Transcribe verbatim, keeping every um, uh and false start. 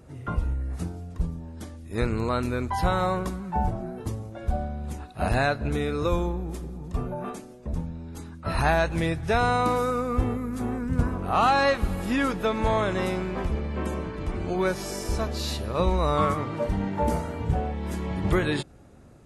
In London town, I had me low, I had me down. I viewed the morning with such alarm. British